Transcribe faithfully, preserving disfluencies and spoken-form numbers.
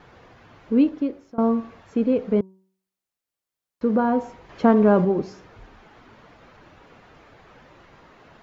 Wicked Song Sidik bin Subhas Chandra Bose.